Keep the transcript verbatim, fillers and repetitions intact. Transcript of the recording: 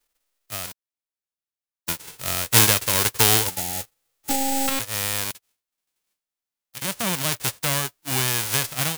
uh, uh, in-depth article about food, and I guess I would like to start with this. I don't